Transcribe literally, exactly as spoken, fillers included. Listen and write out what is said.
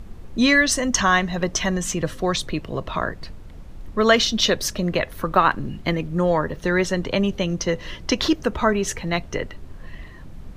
Years and time have a tendency to force people apart. Relationships can get forgotten and ignored if there isn't anything to, to keep the parties connected.